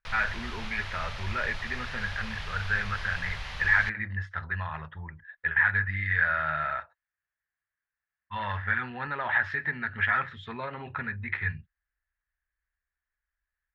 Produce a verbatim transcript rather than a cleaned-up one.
هتقول اوبجكت على طول. لا، ابتدي مثلا اسالني سؤال زي مثلا ايه الحاجه دي بنستخدمها على طول، الحاجه دي اه آه، فاهم. وانا لو حسيت انك مش عارف توصل لها انا ممكن اديك هنا.